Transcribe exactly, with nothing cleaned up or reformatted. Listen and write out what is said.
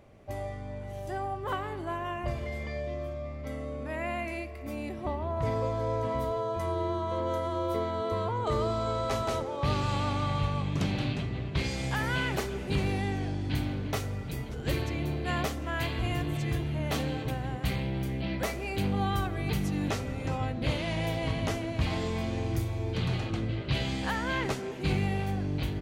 Fill my life, make me whole. I'm here, lifting up my hands to heaven, bringing glory to your name. I'm here.